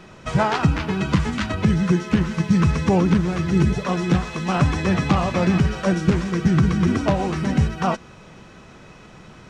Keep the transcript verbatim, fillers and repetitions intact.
For you, I need a lot of mind and poverty, and then maybe you all need help.